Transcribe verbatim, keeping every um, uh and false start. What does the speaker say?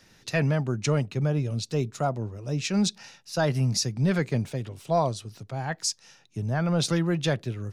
ten-member Joint Committee on State-Tribal Relations, citing significant fatal flaws with the PACs, unanimously rejected a